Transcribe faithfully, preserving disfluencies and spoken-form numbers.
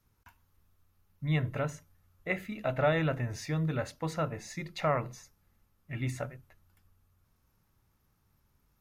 Mientras, Effie atrae la atención de la esposa de Sir Charles, Elizabeth.